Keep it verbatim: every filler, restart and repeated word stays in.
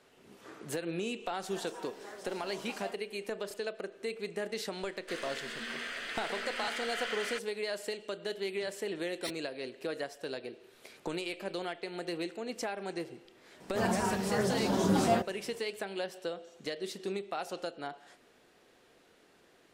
जर मी पास होऊ शकतो तर मला ही खात्री की इथे बसलेला प्रत्येक विद्यार्थी शंभर टक्के पास होऊ शकतो. हां, फक्त पास होण्याचा प्रोसेस वेगळी असेल, पद्धत वेगळी असेल, वेळ कमी लागेल किंवा जास्त लागेल. कोणी एका दोन अटेम्प्ट मध्ये होईल, कोणी चार मध्ये होईल. पण सक्सेसचं एक परीक्षेचं एक चांगलं असतं, ज्या दिवशी तुम्ही पास होतात ना